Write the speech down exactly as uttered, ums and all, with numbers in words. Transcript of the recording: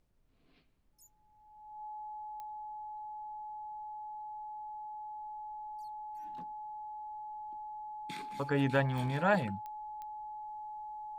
Пока еда не умираем.